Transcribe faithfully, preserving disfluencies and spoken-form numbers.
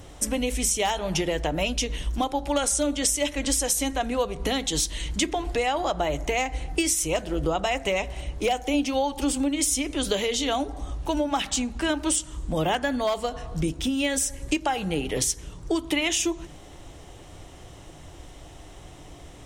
beneficiaram diretamente uma população de cerca de sessenta mil habitantes de Pompéu, Abaeté e Cedro do Abaeté e atende outros municípios da região, como Martinho Campos, Morada Nova, Biquinhas e Paineiras. O trecho